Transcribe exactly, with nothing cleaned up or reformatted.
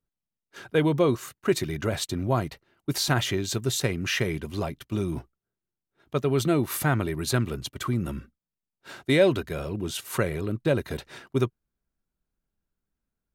They were both prettily dressed in white, with sashes of the same shade of light blue. But there was no family resemblance between them. The elder girl was frail and delicate, with a